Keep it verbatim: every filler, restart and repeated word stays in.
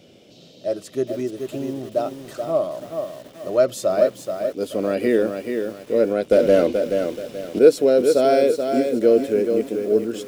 at it's good to be the king dot com. The website, this one right here, right here. Go ahead and write that down. That down. This website, you can go to it. You can order